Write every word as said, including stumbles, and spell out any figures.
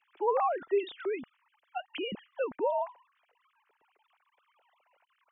for our district against the wall.